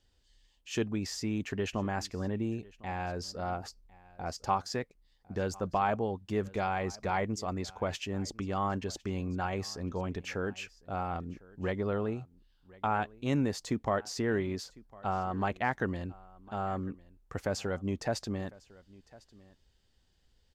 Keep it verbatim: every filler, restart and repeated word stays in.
Should we see traditional masculinity as uh, as toxic? Does the Bible give guys guidance on these questions beyond just being nice and going to church um, regularly? Uh, in this two-part series, uh, Mike Ackerman, um, professor of New Testament,